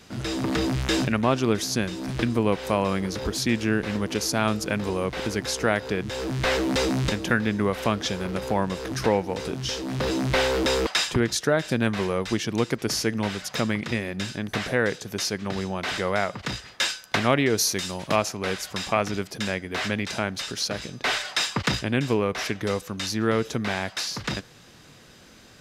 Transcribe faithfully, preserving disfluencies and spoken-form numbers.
In a modular synth, envelope following is a procedure in which a sound's envelope is extracted and turned into a function in the form of control voltage. To extract an envelope, we should look at the signal that's coming in and compare it to the signal we want to go out. An audio signal oscillates from positive to negative many times per second. An envelope should go from zero to max